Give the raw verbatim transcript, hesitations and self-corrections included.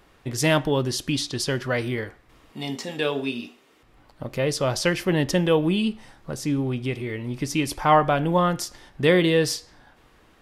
Example of the speech to search right here. Nintendo Wii. Okay, so I search for Nintendo Wii. Let's see what we get here. And you can see it's powered by Nuance. There it is.